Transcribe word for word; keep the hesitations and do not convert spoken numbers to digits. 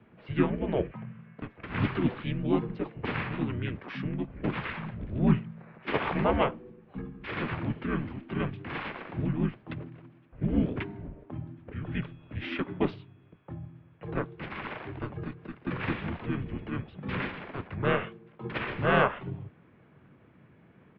只要弄，这黑魔在虎子的面部生个火，喂，妈妈，这不对不对，喂喂，哦，любит еще пас. Так, так, так, так, так, так, так, так, так, так, так,